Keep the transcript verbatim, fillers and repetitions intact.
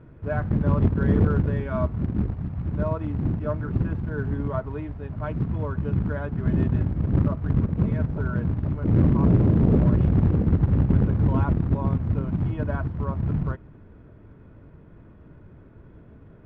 Zach and Melody Graver. They, uh, Melody's younger sister, who I believe is in high school or just graduated, is suffering with cancer, and she went to the hospital this morning with a collapsed lung, so she had asked for us to pray.